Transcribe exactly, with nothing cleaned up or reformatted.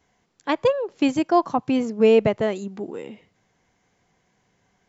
I think physical copy is way better than E-book eh